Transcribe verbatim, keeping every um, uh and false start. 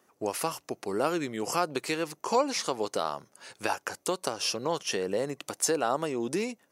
הוא הפך פופולרי במיוחד בקרב כל שכבות העם, והכתות השונות שאליהן התפצל העם היהודי